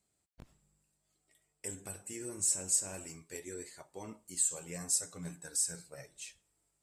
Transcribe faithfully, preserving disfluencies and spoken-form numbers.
El partido ensalza al Imperio de Japón y su alianza con el Tercer Reich.